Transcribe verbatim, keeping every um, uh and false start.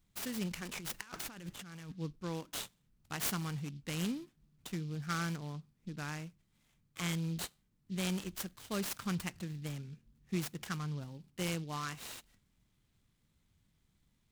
in countries outside of China were brought by someone who'd been to Wuhan or Hubei, and then it's a close contact of them who's become unwell, their wife,